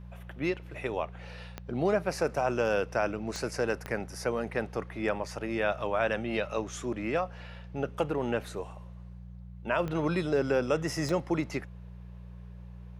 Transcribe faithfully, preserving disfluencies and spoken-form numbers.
كبير في الحوار. المنافسه تاع تاع المسلسلات كانت سواء كانت تركيه مصريه او عالميه او سوريه نقدروا ننافسوها. نعاود نولي لا ديسيزيون بوليتيك